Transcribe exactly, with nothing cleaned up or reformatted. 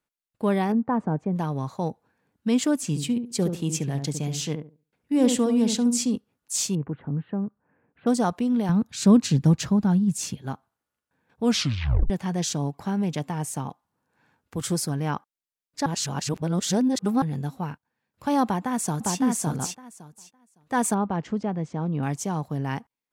果然，大嫂见到我后，没说几句就提起了这件事，越说越生气，泣不成声，手脚冰凉，手指都抽到一起了。我使着她的手宽慰着大嫂，不出所料，这手是文楼神的万人的话，快要把大嫂气死了。大嫂把出嫁的小女儿叫回来，